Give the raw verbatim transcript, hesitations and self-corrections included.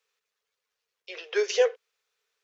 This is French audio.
Il devient